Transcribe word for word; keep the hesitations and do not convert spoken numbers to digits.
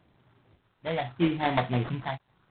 Đây là khi hai mặt này không tan.